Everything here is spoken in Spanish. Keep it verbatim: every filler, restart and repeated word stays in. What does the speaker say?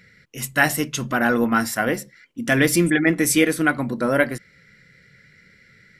estás hecho para algo más, ¿sabes? Y tal vez simplemente si eres una computadora que